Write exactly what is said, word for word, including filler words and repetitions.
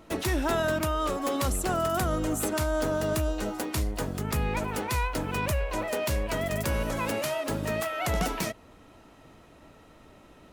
ki hər an olasan sən.